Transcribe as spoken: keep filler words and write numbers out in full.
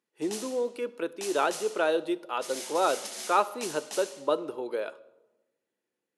हिंदुओं के प्रति राज्य प्रायोजित आतंकवाद काफी हद तक बंद हो गया।